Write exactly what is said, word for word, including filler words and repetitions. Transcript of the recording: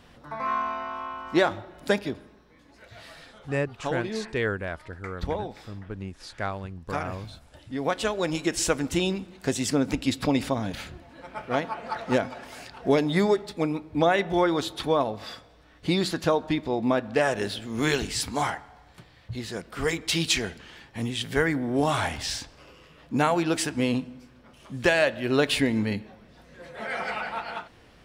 Yeah, thank you. Ned Trent stared after her a minute from beneath scowling brows. You watch out when he gets seventeen, because he's going to think he's twenty-five, right? Yeah. When you were, when my boy was twelve, he used to tell people, my dad is really smart. He's a great teacher, and he's very wise. Now he looks at me, Dad, you're lecturing me.